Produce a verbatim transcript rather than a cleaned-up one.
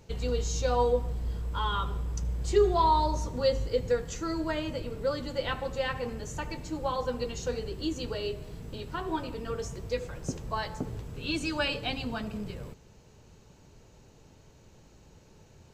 to do is show um, two walls with if their true way that you would really do the Applejack, and then the second two walls I'm going to show you the easy way, and you probably won't even notice the difference, but the easy way anyone can do.